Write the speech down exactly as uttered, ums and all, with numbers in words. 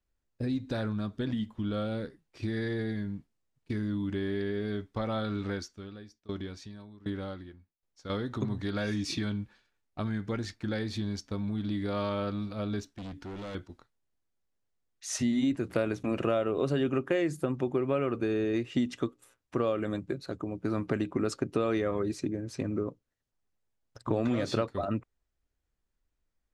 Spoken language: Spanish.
editar una película que, que dure para el resto de la historia sin aburrir a alguien. ¿Sabe? Como que la edición, a mí me parece que la edición está muy ligada al, al espíritu de la época. Sí, total, es muy raro. O sea, yo creo que ahí está un poco el valor de Hitchcock, probablemente. O sea, como que son películas que todavía hoy siguen siendo Un como muy clásico. atrapantes.